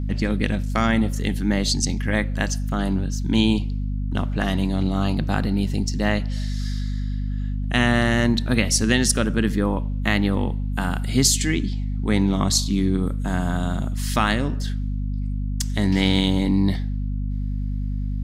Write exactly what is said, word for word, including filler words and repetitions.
that you'll get a fine if the information's incorrect. That's fine with me. Not planning on lying about anything today. And okay, so then it's got a bit of your annual uh, history, when last you uh, filed, and then